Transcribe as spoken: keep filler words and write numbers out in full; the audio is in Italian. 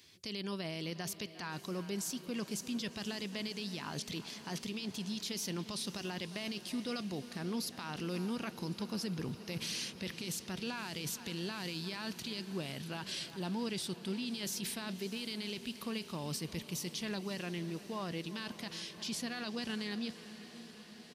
Telenovele, da spettacolo, bensì quello che spinge a parlare bene degli altri, altrimenti dice: se non posso parlare bene chiudo la bocca, non sparlo e non racconto cose brutte, perché sparlare e spellare gli altri è guerra. L'amore, sottolinea, si fa vedere nelle piccole cose, perché se c'è la guerra nel mio cuore, rimarca, ci sarà la guerra nella mia